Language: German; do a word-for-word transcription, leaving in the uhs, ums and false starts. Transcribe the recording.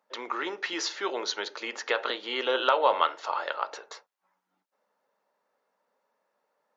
dem Greenpeace-Führungsmitglied Gabriele Lauermann verheiratet.